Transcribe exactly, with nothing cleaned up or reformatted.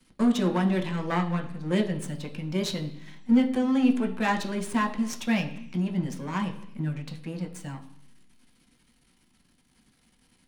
Ojo wondered how long one could live in such a condition, and if the leaf would gradually sap his strength and even his life in order to feed itself.